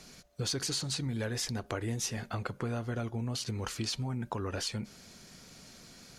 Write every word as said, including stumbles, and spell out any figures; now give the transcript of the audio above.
Los sexos son similares en apariencia, aunque puede haber algunos dimorfismo en coloración.